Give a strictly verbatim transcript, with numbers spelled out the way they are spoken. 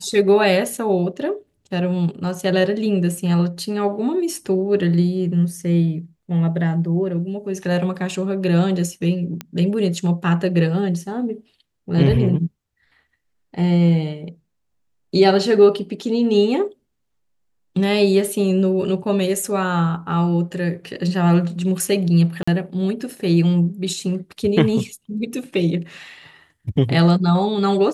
chegou essa outra, que era um. Nossa, e ela era linda, assim, ela tinha alguma mistura ali, não sei, com labrador, alguma coisa, que ela era uma cachorra grande, assim, bem, bem bonita, tinha uma pata grande, sabe? Ela era linda. Uhum. É, e ela chegou aqui pequenininha, né? E assim, no, no começo a, a outra, que a gente chamava de morceguinha, porque ela era muito feia, um bichinho pequenininho, muito feio. Ela não, não